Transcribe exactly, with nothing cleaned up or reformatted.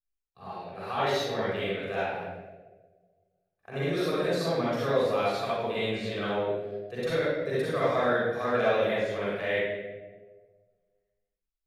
um, the high scoring game at that. And he was looking at some of Montreal's last couple games, you know, they took a they took a hard hard L against Winnipeg.